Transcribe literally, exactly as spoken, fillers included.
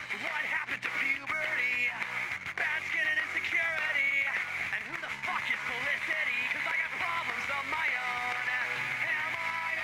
What happened to puberty? Bad skin and insecurity. And who the fuck is Felicity? Cause I got problems of my own.